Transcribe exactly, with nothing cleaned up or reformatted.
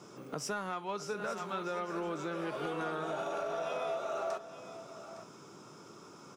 اصلا حواست دست من دارم روزه میخونم.